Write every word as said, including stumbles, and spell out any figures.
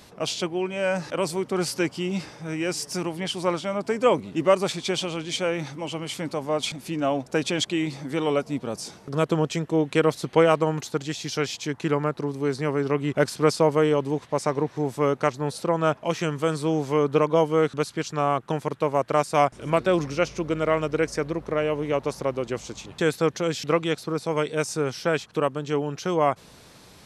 A szczególnie rozwój turystyki jest również uzależniony od tej drogi. I bardzo się cieszę, że dzisiaj możemy świętować finał tej ciężkiej, wieloletniej pracy. Na tym odcinku kierowcy pojadą czterdzieści sześć kilometrów dwujezdniowej drogi ekspresowej o dwóch pasach ruchu w każdą stronę, osiem węzłów drogowych, bezpieczna, komfortowa trasa. Mateusz Grzeszczuk, Generalna Dyrekcja Dróg Krajowych i Autostrady Oddział Szczecin. Jest to część drogi ekspresowej S sześć, która będzie łączyła